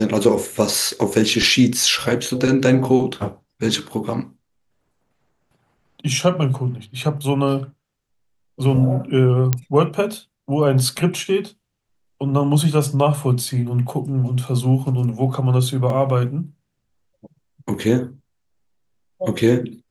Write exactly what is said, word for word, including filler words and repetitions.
Also auf was, auf welche Sheets schreibst du denn deinen Code? Welche Programm? Ich schreibe meinen Code nicht. Ich habe so eine, so ein äh, WordPad, wo ein Skript steht und dann muss ich das nachvollziehen und gucken und versuchen und wo kann man das überarbeiten. Okay, okay.